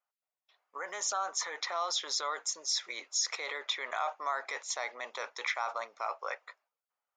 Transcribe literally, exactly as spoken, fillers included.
Renaissance Hotels, Resorts and Suites cater to an upmarket segment of the traveling public.